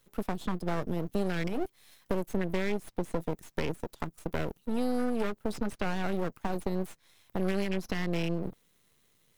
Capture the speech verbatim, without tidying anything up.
professional development, e-learning, but it's in a very specific space. It talks about you, your personal style, your presence, and really understanding